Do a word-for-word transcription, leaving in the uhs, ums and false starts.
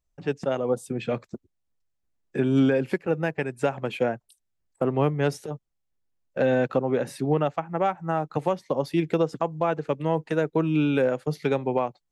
عشان سهلة بس مش أكتر. ال- الفكرة إنها كانت زحمة شوية. فالمهم يا اسطى، آه كانوا بيقسمونا، فاحنا بقى احنا كفصل أصيل كده أصحاب بعض، فبنقعد كده كل فصل جنب بعض.